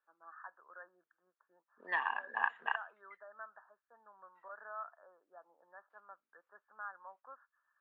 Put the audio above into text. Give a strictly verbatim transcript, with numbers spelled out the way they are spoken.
مع حد قريب ليكي. لا لا لا رأيه. ودايما بحس انه من بره يعني الناس لما بتسمع الموقف